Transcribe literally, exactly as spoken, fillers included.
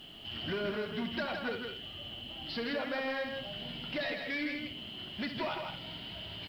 Le redoutable, celui-là même qui a écrit l'histoire.